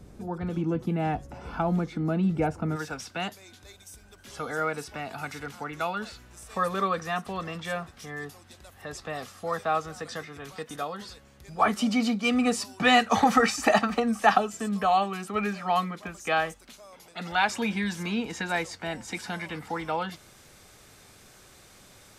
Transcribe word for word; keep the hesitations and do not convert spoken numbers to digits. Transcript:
we're going to be looking at how much money Gas Club members have spent. So Arrowhead has spent one hundred forty dollars. For a little example, Ninja here has spent four thousand six hundred fifty dollars. Y T J J Gaming has spent over seven thousand dollars. What is wrong with this guy? And lastly, here's me. It says I spent six hundred forty dollars.